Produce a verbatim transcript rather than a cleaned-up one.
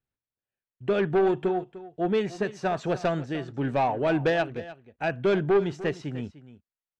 Dolbo-Auto, au mille sept cent soixante-dix boulevard Wahlberg, à Dolbo-Mistassini.